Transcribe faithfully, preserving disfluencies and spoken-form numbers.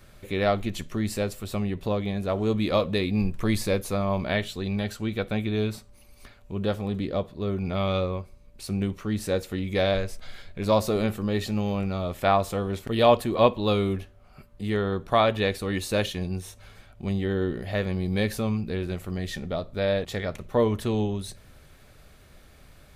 Check it out, get your presets for some of your plugins. I will be updating presets um actually next week, I think it is. We'll definitely be uploading uh some new presets for you guys. There's also information on uh, file servers for y'all to upload your projects or your sessions when you're having me mix them. There's information about that. Check out the Pro Tools.